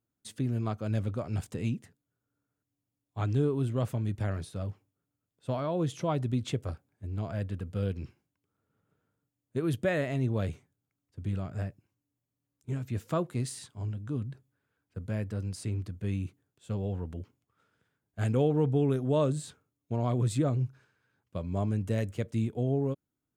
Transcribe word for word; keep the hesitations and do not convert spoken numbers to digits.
feeling like I never got enough to eat. I knew it was rough on me parents though, so I always tried to be chipper and not add to the burden. It was better anyway to be like that. You know, if you focus on the good, the bad doesn't seem to be so horrible. And horrible it was when I was young, but Mum and Dad kept the aura